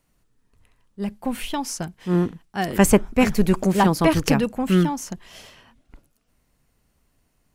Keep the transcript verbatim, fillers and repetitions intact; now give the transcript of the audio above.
La confiance. Mmh. Euh, enfin, cette perte de confiance, en tout cas. La perte de confiance. Mmh.